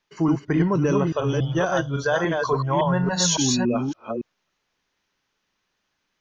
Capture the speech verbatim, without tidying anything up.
Fu il primo della famiglia ad usare il cognomen Sulla.